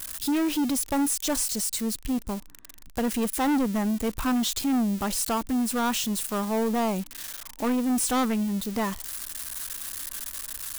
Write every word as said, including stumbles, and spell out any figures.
Here he dispensed justice to his people, but if he offended them, they punished him by stopping his rations for a whole day, or even starving him to death.